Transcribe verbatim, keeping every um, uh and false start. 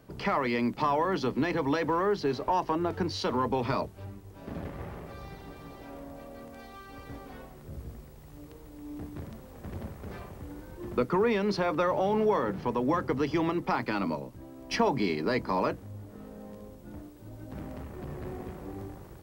Carrying powers of native laborers is often a considerable help. The Koreans have their own word for the work of the human pack animal. Chogi, they call it.